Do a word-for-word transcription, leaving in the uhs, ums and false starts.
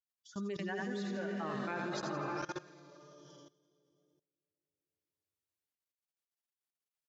Són més dades que els radis nous.